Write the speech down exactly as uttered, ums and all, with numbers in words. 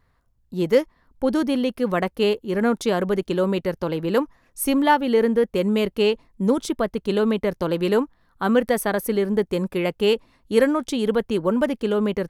இது புது தில்லிக்கு வடக்கே இருநூற்றி அறுபது கிலோமீட்டர் தொலைவிலும், சிம்லாவிலிருந்து தென்மேற்கே நூற்றி பத்து கிலோமீட்டர் தொலைவிலும், அமிர்தசரஸிலிருந்து தென்கிழக்கே இருநூற்றி இருபத்தி ஒன்பது கிலோமீட்டர்